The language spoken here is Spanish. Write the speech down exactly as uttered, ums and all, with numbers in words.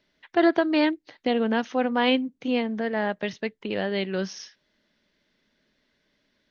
Pero también, de alguna forma, entiendo la perspectiva de los